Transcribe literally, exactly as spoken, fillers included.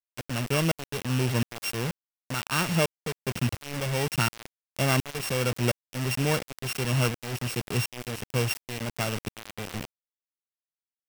My grandmother didn't move a muscle. My aunt helped cook the complain the whole time, and my mother showed up late and was more interested in her relationship issues as opposed to being a part of the family.